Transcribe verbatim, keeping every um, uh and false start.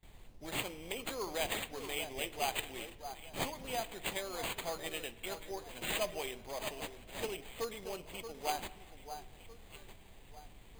where some major arrests were made late last week, shortly after terrorists targeted an airport and a subway in Brussels, killing thirty-one people last